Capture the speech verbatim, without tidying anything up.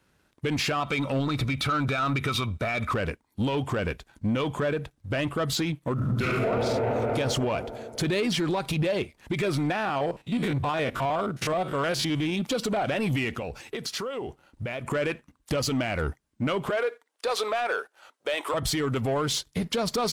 Been shopping only to be turned down because of bad credit, low credit, no credit, bankruptcy, or divorce? Guess what? Today's your lucky day, because now you can buy a car, truck, or S U V, just about any vehicle. It's true. Bad credit doesn't matter. No credit doesn't matter. Bankruptcy or divorce, it just doesn't.